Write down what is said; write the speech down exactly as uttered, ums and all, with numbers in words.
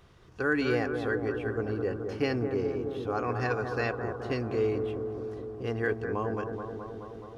thirty amp circuits, you're going to need a ten gauge. So I don't have a sample of ten gauge in here at the moment.